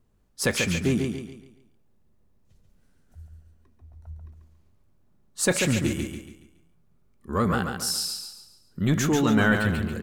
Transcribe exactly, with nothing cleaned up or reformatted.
Section B. Section B. Romance. Neutral American English.